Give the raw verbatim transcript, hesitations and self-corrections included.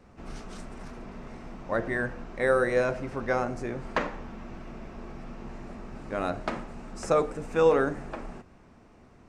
Wipe your area if you've forgotten to. Gonna soak the filter